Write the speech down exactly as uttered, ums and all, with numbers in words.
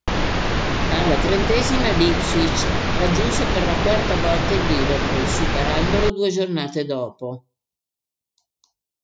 Alla trentesima l'Ipswich raggiunse per la quarta volta il Liverpool, superandolo due giornate dopo.